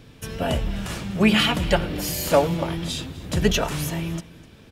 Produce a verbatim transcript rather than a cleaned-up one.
But we have done so much to the job site.